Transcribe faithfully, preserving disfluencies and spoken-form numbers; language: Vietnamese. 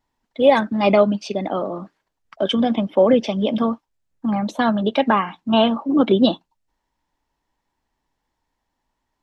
Thế là ngày đầu mình chỉ cần ở ở trung tâm thành phố để trải nghiệm thôi. Ngày hôm sau mình đi Cát Bà, nghe cũng hợp lý nhỉ?